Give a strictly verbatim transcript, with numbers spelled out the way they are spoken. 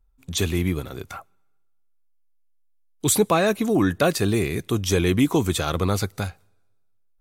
जलेबी बना देता। उसने पाया कि वो उल्टा चले तो जलेबी को विचार बना सकता है।